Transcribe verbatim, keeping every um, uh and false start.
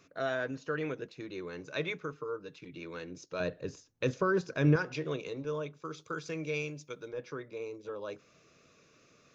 um, starting with the two D ones. I do prefer the two D ones, but as as first, I'm not generally into like first person games, but the Metroid games are like